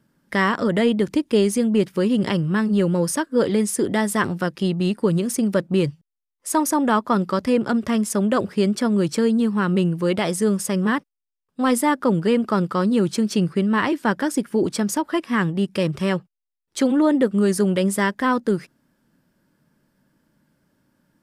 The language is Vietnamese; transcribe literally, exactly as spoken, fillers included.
Cá ở đây được thiết kế riêng biệt với hình ảnh mang nhiều màu sắc gợi lên sự đa dạng và kỳ bí của những sinh vật biển. Song song đó còn có thêm âm thanh sống động khiến cho người chơi như hòa mình với đại dương xanh mát. Ngoài ra cổng game còn có nhiều chương trình khuyến mãi và các dịch vụ chăm sóc khách hàng đi kèm theo. Chúng luôn được người dùng đánh giá cao từ